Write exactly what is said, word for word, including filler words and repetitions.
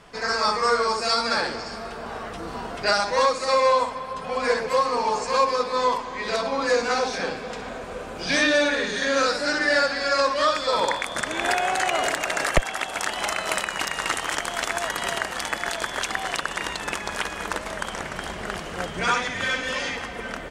Kama brojilo osamnaest. Da Kosovo bude ponovo slobodno i da bude naše. Živjeli, živjela Srbija, živjelo Kosovo! Dragi prijatelji,